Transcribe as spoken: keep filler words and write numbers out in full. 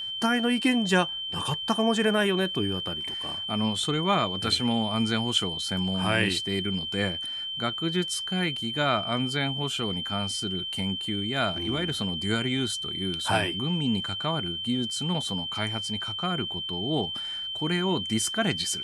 対の意見じゃなかったかもしれないよねというあたりとか。あのそれは私も安全保障を専門にしているので、はい、学術会議が安全保障に関する研究や、うん、いわゆるそのデュアルユースというその軍民に関わる技術のその開発に関わることをこれをディスカレッジする